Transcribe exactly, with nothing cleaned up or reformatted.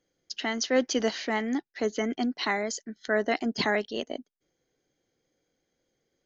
He was transferred to the Fresnes prison in Paris and further interrogated.